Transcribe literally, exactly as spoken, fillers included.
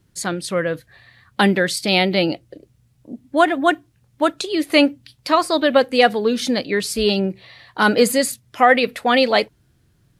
some sort of understanding. What what what do you think? Tell us a little bit about the evolution that you're seeing. Um, is this Party of twenty like